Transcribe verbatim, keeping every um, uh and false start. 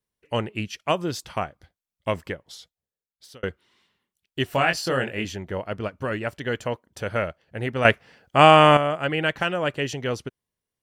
on each other's type of girls. So if I saw an Asian girl, I'd be like, bro, you have to go talk to her. And he'd be like, uh, I mean, I kind of like Asian girls, but